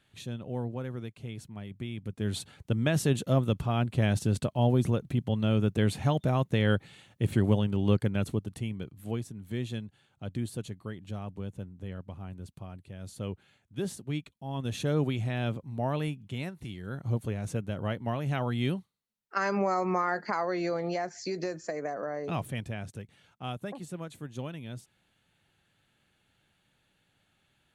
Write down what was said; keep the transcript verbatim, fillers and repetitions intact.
or whatever the case might be. But there's the message of the podcast is to always let people know that there's help out there if you're willing to look, and that's what the team at Voice and Vision uh, do such a great job with, and they are behind this podcast. So this week on the show, we have Marley Ganthier. Hopefully I said that right. Marley, how are you? I'm well, Mark. How are you? And yes, you did say that right. Oh, fantastic. Uh, thank you so much for joining us.